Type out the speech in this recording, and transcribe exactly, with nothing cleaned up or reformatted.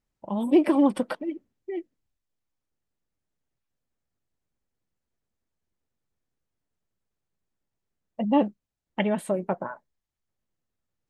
青鴨とか言って。な、あります、そういうパターン。